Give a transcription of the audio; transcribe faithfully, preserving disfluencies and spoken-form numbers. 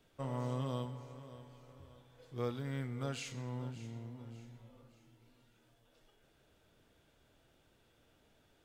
ولنشهد